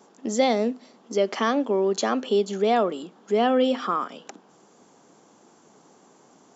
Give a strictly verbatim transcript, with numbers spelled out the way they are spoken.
Then the kangaroo jumped really, really high.